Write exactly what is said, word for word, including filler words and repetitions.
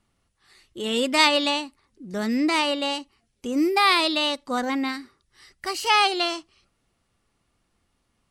एय्दायले दొందాయలే తిందాయలే కొరన కషాయలే